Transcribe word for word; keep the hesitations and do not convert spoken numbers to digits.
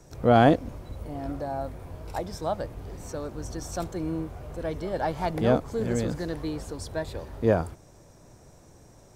Right. And uh, I just love it. So it was just something that I did. I had no yep, clue this was going to be so special. Yeah.